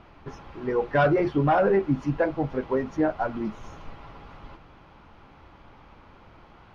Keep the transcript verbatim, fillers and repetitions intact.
Leocadia y su madre visitan con frecuencia a Luis.